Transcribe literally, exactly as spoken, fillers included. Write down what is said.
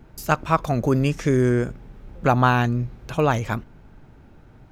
สักพักของคุณนี่คือประมาณเท่าไหร่ครับ